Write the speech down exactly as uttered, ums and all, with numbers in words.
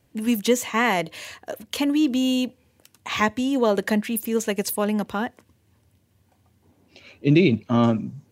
we've just had. Uh, can we be happy while the country feels like it's falling apart? Indeed. Um,